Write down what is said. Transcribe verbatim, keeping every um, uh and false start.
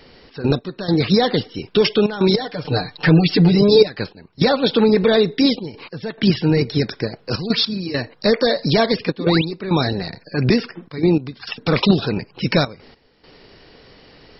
На питаннях якости, то, что нам якостно, комусь буде неякостным. Ясно, что мы не брали песни, записанные кепко, глухие. Это якость, которая неприймальная. Диск повинен быть прослуханный, цікавий.